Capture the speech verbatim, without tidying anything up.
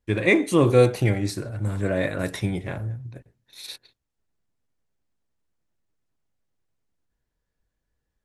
觉得哎诶这首歌挺有意思的，那就来来听一下，这样对。